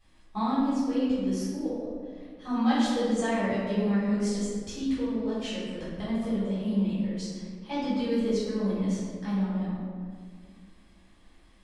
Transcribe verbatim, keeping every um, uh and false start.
On his way to the school, how much the desire of giving our hostess a teetotal lecture for the benefit of the haymakers had to do with his girliness, I don't know.